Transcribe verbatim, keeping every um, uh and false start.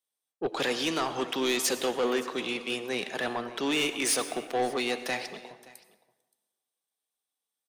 Україна готується до великої війни, ремонтує і закуповує техніку.